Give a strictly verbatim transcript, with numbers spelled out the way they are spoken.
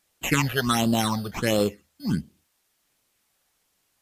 change your mind now and would say, hmm,